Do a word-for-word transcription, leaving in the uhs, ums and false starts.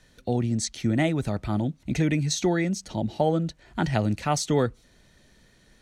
audience Q and A with our panel, including historians Tom Holland and Helen Castor.